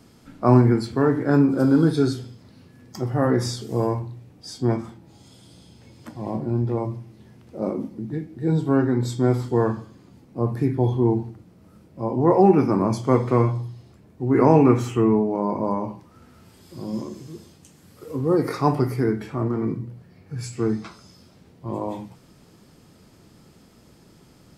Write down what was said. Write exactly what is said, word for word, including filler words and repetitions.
Allen Ginsberg, and, and images of Harry uh, Smith. Uh, and uh, uh, Ginsberg and Smith were uh, people who uh, were older than us, but uh, we all lived through uh, uh, a very complicated time in history. Uh,